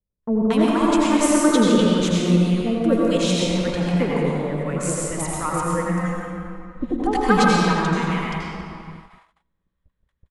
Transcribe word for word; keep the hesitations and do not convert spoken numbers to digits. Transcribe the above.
I'm glad you have so much English in you. I wish you could pretend a cool voice, says Frosty. But the question is not to my